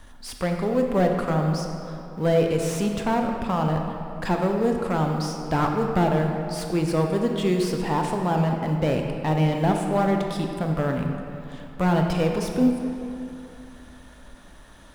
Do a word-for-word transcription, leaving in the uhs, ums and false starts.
Sprinkle with breadcrumbs, lay a sea trout upon it, cover with crumbs, dot with butter, squeeze over the juice of half a lemon and bake, adding enough water to keep from burning. Brown a tablespoon